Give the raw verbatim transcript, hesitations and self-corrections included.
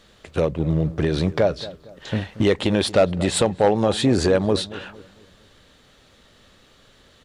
Estava todo mundo preso em casa. Sim. E aqui no estado de São Paulo nós fizemos